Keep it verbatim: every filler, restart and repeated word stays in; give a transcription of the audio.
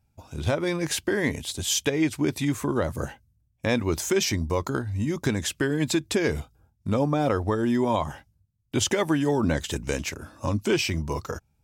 is having an experience that stays with you forever. And with Fishing Booker, you can experience it too, no matter where you are. Discover your next adventure on Fishing Booker.